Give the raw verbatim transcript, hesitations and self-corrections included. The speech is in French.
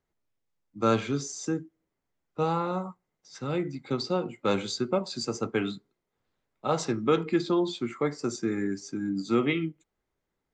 Bah, je sais pas. C'est vrai que dit comme ça, je- bah, je sais pas parce que ça s'appelle. Ah, c'est une bonne question. parce que Je crois que ça, c'est c'est The Ring.